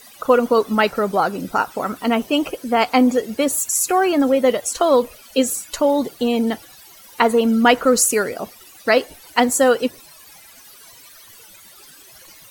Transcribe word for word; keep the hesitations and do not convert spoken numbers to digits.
quote-unquote microblogging platform. And I think that, and this story in the way that it's told is told in as a micro serial, right? And so if